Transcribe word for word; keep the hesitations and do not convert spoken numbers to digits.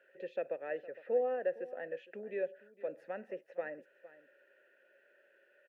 Bereiche vor. Das ist eine Studie von zweitausendzweiundzwanzig.